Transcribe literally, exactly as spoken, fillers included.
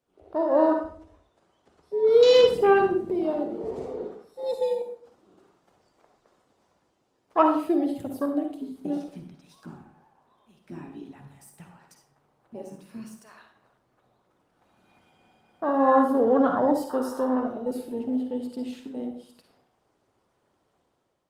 Aa. İyi sen yani. Oh, ich fühle mich gerade so nackig. Ich finde dich gut. Egal wie lange es dauert. Wir sind fast da. Oh, so ohne Ausrüstung und alles fühle ich mich richtig schlecht.